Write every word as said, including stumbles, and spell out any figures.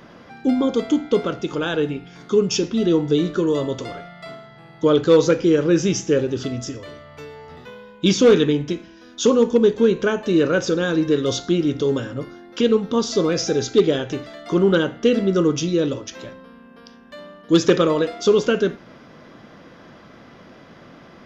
Un modo tutto particolare di concepire un veicolo a motore, qualcosa che resiste alle definizioni. I suoi elementi sono come quei tratti irrazionali dello spirito umano che non possono essere spiegati con una terminologia logica. Queste parole sono state